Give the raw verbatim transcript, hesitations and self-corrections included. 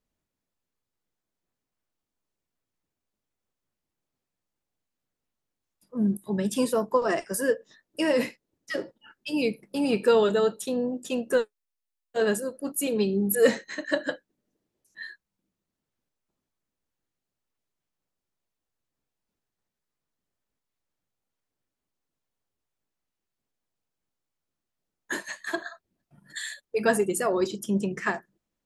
嗯，我没听说过哎，可是因为就英语英语歌我都听听歌，可是不记名字。没关系，等一下我会去听听看。